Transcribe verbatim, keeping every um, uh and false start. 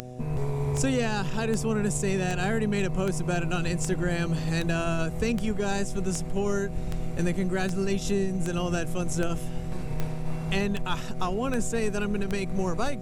So yeah, I just wanted to say that. I already made a post about it on Instagram, and uh, thank you guys for the support and the congratulations and all that fun stuff. And I, I want to say that I'm going to make more bike